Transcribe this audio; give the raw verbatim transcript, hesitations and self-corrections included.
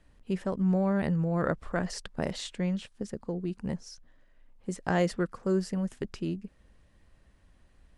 He felt more and more oppressed by a strange physical weakness. His eyes were closing with fatigue.